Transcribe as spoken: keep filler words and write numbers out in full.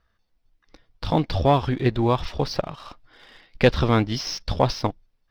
trente-trois rue Édouard Frossard, quatre-vingt-dix, trois cents